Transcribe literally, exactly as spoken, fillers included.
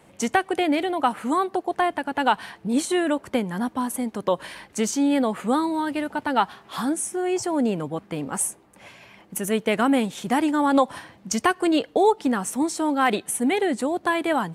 自宅で寝るのが不安と答えた方が にじゅうろくてんななパーセント と地震への不安を挙げる方が半数以上に上っています。続いて画面左側の自宅に大きな損傷があり住める状態では